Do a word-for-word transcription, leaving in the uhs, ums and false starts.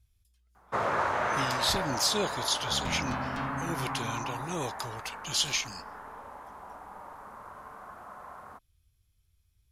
The Seventh Circuit's decision overturned a lower court decision.